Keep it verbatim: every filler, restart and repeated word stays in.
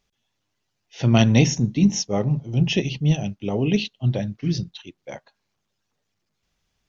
Für meinen nächsten Dienstwagen wünsche ich mir ein Blaulicht und ein Düsentriebwerk.